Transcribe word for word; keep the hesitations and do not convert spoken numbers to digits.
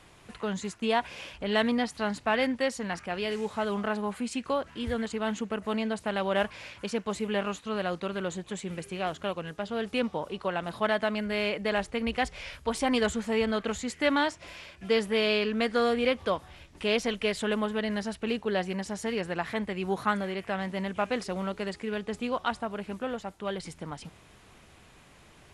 consistía en láminas transparentes en las que había dibujado un rasgo físico y donde se iban superponiendo hasta elaborar ese posible rostro del autor de los hechos investigados. Claro, con el paso del tiempo y con la mejora también de, de las técnicas, pues se han ido sucediendo otros sistemas, desde el método directo, que es el que solemos ver en esas películas y en esas series de la gente dibujando directamente en el papel según lo que describe el testigo, hasta, por ejemplo, los actuales sistemas.